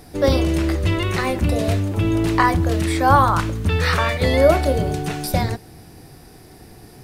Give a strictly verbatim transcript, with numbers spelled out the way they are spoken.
Think. I did. I good job. How do you do?